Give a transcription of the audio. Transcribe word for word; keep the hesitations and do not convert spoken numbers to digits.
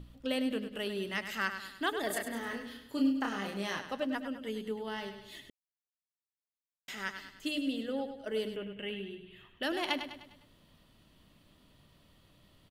เล่นดนตรีนะคะนอกเหนือจากนั้นคุณต่ายเนี่ยก็เป็นนักดนตรีด้วยค่ะที่มีลูกเรียนดนตรีแล้วใน